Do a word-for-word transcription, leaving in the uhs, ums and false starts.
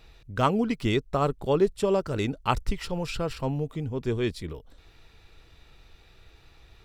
গাঙ্গুলিকে তাঁর কলেজ চলাকালীন আর্থিক সমস্যার সম্মুখীন হতে হয়েছিল।